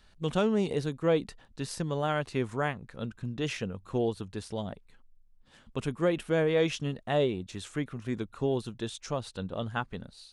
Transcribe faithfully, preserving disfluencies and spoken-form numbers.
Not only is a great dissimilarity of rank and condition a cause of dislike, but a great variation in age is frequently the cause of distrust and unhappiness.